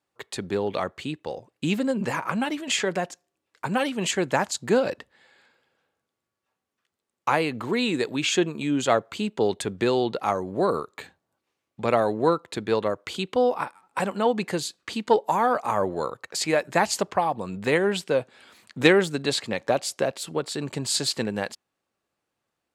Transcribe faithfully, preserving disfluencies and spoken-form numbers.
to build our people. Even in that, I'm not even sure that's, I'm not even sure that's good. I agree that we shouldn't use our people to build our work, but our work to build our people, I, I don't know, because people are our work. See, that, that's the problem. There's the, there's the disconnect. That's, that's what's inconsistent in that.